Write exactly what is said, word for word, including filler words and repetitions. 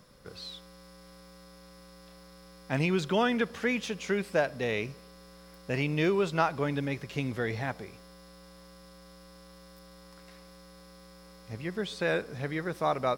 And he was going to preach a truth that day that he knew was not going to make the king very happy. Have you ever said, have you ever thought about